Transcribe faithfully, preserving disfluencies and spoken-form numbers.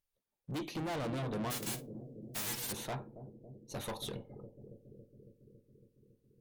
déclina l'honneur de Mordant avec ce fa sa fortune.